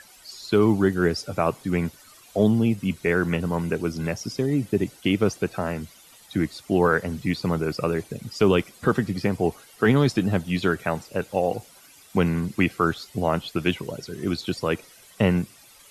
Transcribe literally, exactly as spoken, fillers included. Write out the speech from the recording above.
so rigorous about doing only the bare minimum that was necessary that it gave us the time to explore and do some of those other things. So like, perfect example, Brainoise didn't have user accounts at all when we first launched the visualizer. It was just like, and